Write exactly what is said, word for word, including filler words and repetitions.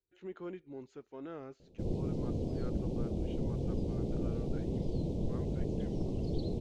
فکر میکنید منصفانه است که بار مسئولیت را بر دوش مصرف کننده قرار دهیم؟ من فکر نمی‌کنم.